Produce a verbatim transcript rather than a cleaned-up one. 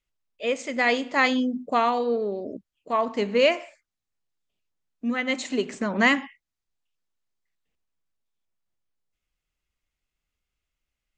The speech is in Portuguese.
Esse daí tá em qual, qual T V? Não é Netflix, não, né?